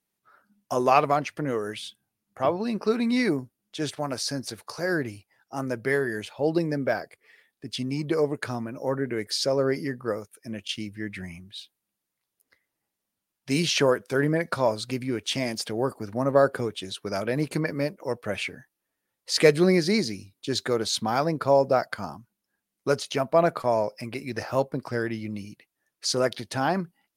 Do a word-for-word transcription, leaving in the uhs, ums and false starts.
A lot of entrepreneurs, probably including you, just want a sense of clarity on the barriers holding them back that you need to overcome in order to accelerate your growth and achieve your dreams. These short thirty-minute calls give you a chance to work with one of our coaches without any commitment or pressure. Scheduling is easy. Just go to smiling call dot com. Let's jump on a call and get you the help and clarity you need. Select a time